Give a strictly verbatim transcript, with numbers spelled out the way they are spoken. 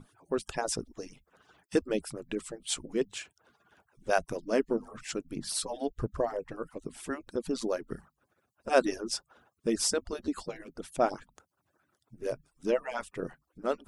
or tacitly, it makes no difference which, that the laborer should be sole proprietor of the fruit of his labor. That is, they simply declared the fact that thereafter none